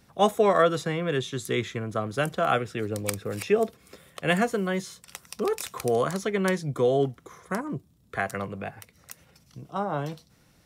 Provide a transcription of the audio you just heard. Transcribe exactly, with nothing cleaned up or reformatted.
All four are the same. It is just Zacian and Zamazenta, obviously resembling Sword and Shield. And it has a nice, oh, that's cool. It has like a nice gold crown pattern on the back. And I